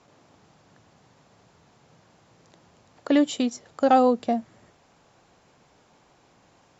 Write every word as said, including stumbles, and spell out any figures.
включить караоке